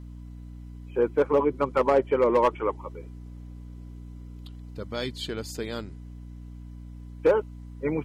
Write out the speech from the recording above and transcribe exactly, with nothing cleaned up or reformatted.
שצריך להוריד גם את הבית שלו, לא רק של המחבל. את הבית של הסיין. כן, אם הוא